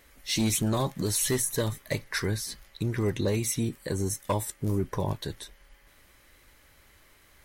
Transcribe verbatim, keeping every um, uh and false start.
She is not the sister of actress Ingrid Lacey as is often reported.